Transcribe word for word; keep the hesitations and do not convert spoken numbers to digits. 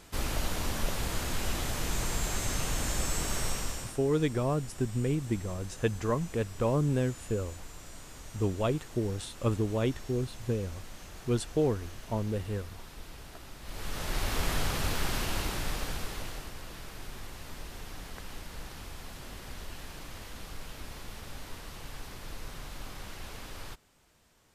Before the gods that made the gods had drunk at dawn their fill, the white horse of the White Horse Vale was hoary on the hill.